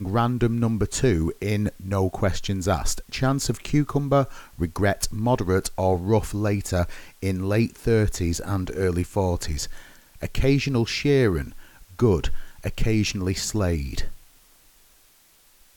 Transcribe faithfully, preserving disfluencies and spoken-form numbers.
Random number two in No Questions Asked. Chance of cucumber, regret, moderate or rough later in late thirties and early forties. Occasional shearing, good. Occasionally slayed.